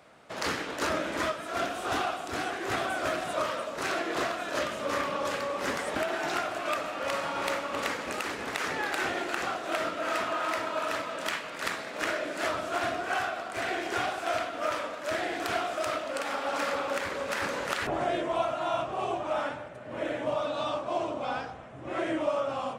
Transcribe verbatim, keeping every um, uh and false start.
We want our movement! We want our movement! We want our